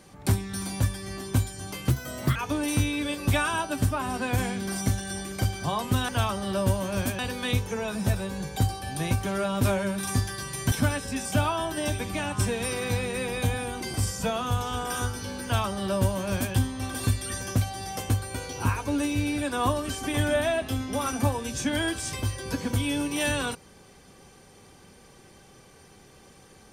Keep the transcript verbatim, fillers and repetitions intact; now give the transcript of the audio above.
I believe in God the Father, Almighty our Lord, maker of heaven, maker of earth, Christ is only begotten Son, our Lord. I believe in the Holy Spirit, one holy church, the communion